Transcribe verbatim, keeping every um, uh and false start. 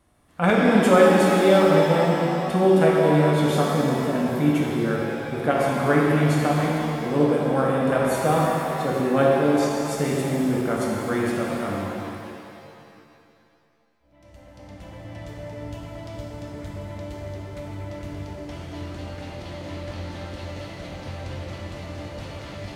I hope you enjoyed this video, and again, tool type videos are something we can feature here. We've got some great things coming, a little bit more in-depth stuff, so if you like this, stay tuned, we've got some great stuff coming.